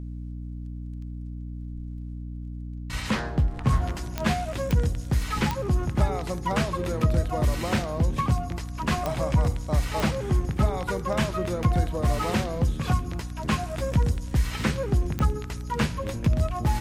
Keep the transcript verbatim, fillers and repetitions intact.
Pounds and pounds of them will taste by the miles. Uh-huh, uh-huh. Pounds and pounds of them will taste by the miles.